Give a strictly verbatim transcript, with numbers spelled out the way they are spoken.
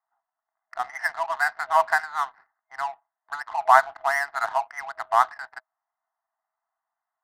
Um, you can Google this. There's all kinds of, you know, really cool Bible plans that'll help you with the boxes to